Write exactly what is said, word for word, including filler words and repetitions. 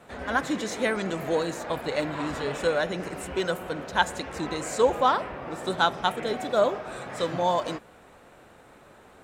And actually just hearing the voice of the end user. So I think it's been a fantastic two days so far. We still have half a day to go. So more in